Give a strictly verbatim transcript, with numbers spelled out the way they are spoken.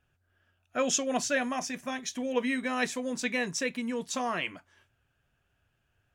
I also want to say a massive thanks to all of you guys for once again taking your time